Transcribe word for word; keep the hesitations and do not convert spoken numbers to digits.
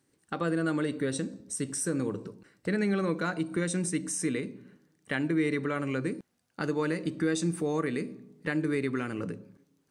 അപ്പോൾ അതിനെ നമ്മൾ ഇക്വേഷൻ സിക്സ് എന്ന് കൊടുത്തു. പിന്നെ നിങ്ങൾ നോക്കുക, ഇക്വേഷൻ സിക്സിൽ രണ്ട് വേരിയബിളാണുള്ളത്, അതുപോലെ ഇക്വേഷൻ ഫോറിൽ രണ്ട് വേരിയബിളാണുള്ളത്.